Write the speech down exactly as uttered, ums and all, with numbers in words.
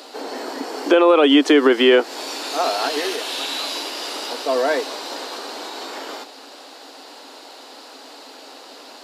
Doing a little YouTube review. Oh, I hear you. That's all right.